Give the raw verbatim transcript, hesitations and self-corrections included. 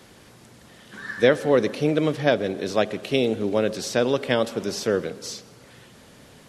Therefore, the kingdom of heaven is like a king who wanted to settle accounts with his servants.